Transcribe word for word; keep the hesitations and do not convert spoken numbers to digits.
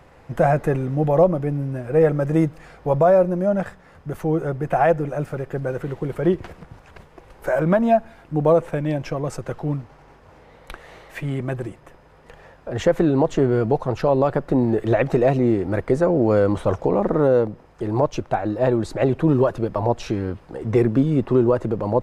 انتهت المباراه ما بين ريال مدريد وبايرن ميونخ بتعادل الفريقين بهدفين لكل فريق. في المانيا المباراه الثانيه ان شاء الله ستكون في مدريد. انا شايف الماتش بكره ان شاء الله كابتن لعيبه الاهلي مركزه ومستر كولر. الماتش بتاع الاهلي والاسماعيلي طول الوقت بيبقى ماتش ديربي، طول الوقت بيبقى ماتش